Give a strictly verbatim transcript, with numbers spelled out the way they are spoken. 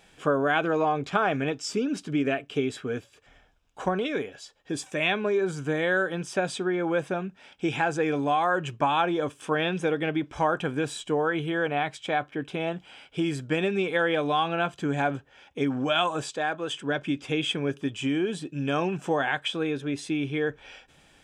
for a rather long time. And it seems to be that case with Cornelius. His family is there in Caesarea with him. He has a large body of friends that are going to be part of this story here in Acts chapter ten. He's been in the area long enough to have a well-established reputation with the Jews, known for actually, as we see here,